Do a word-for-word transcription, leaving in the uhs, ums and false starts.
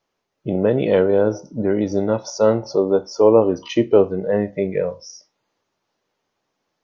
In many areas, there is enough sun so that solar is cheaper than anything else.